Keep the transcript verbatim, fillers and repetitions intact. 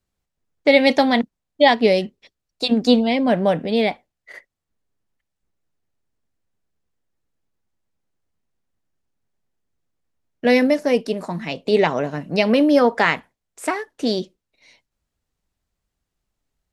จะได้ไม่ต้องมันเลือกอยู่อีกกินกินไว้หมดหมดไว้นี่แหละเรายังไม่เคยกินของไหตี้เหลาเลยค่ะยังไม่มีโอกาสสักที